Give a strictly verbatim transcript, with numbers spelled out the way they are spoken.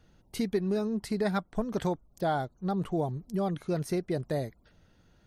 ที่เป็นเมืองที่ได้รับผลกระทบจากน้ำท่วมย้อนเขื่อนเซเปียนแตก